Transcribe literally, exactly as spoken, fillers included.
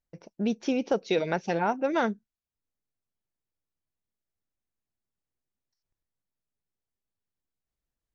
Bir tweet atıyor mesela, değil mi?